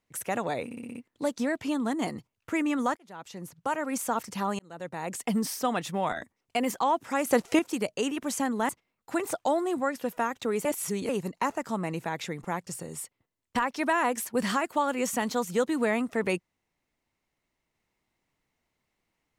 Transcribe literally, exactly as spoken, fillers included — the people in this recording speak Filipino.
getaway. Like European linen, premium luggage options, buttery soft Italian leather bags, and so much more. And is all priced at fifty to eighty percent less. Quince only works with factories that safe and ethical manufacturing practices. Pack your bags with high-quality essentials you'll be wearing for vacation.